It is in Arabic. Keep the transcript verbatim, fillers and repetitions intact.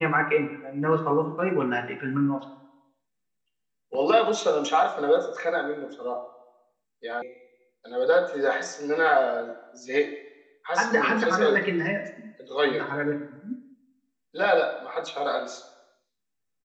هي معاك امتى؟ ناوي تخلصه طيب ولا هتقفل منه اصلا؟ والله بص انا مش عارف، انا بدات اتخانق منه بصراحه. يعني انا بدات احس ان انا زهقت، حاسس حد ان حد حرق لك المسلسل النهايه اصلا؟ حد اتغير. حرق لك؟ لا لا، ما حدش حرق لسه.